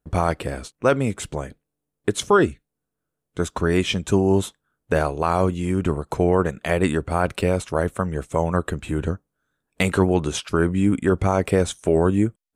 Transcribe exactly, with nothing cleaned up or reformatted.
podcast. Let me explain. It's free. There's creation tools that allow you to record and edit your podcast right from your phone or computer. Anchor will distribute your podcast for you